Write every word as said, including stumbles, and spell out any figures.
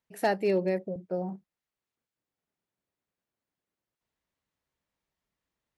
एक साथ ही हो गए फिर तो।